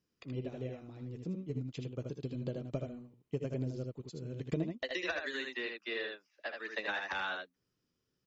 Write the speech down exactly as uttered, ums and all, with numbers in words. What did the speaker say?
ሜዳሊያ ማግኘትም የምንችልበት እድል እንደነበረ ነው የተገነዘብኩት። ልክ ነኝ? I think I really did give everything I had